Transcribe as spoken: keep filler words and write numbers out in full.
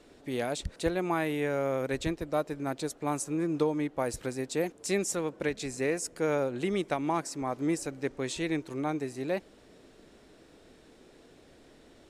Iași. Cele mai recente date din acest plan sunt din două mii paisprezece. Țin să vă precizez că limita maximă admisă de depășiri într-un an de zile